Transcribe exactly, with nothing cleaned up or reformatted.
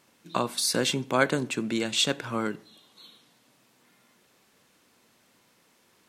of such importance to be a shepherd.